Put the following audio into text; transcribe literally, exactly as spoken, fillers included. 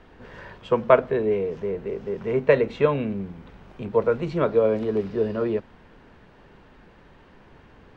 son parte de, de, de, de esta elección importantísima que va a venir el veintidós de noviembre.